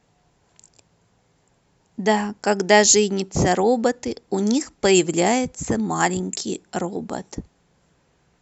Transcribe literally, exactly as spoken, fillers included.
Да, когда женятся роботы, у них появляется маленький робот.